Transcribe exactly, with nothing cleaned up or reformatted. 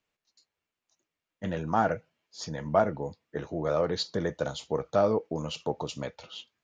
En el mar, sin embargo, el jugador es teletransportado unos pocos metros.